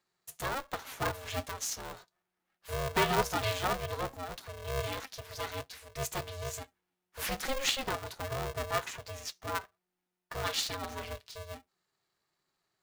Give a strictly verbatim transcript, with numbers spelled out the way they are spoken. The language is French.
Instinct, parfois vous jette un sort, vous balance dans les jambes une rencontre, une lumière qui vous arrête, vous déstabilise, vous fait trébucher dans votre longue marche au désespoir, comme un chien dans un jeu de quilles.